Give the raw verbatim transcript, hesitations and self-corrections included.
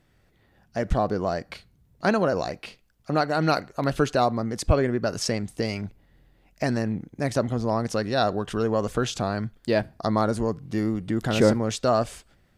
I'd probably like, I know what I like. I'm not, I'm not on my first album. I'm, it's probably gonna be about the same thing. And then next album comes along. It's like, yeah, it worked really well the first time. Yeah. I might as well do, do kind of sure. similar stuff.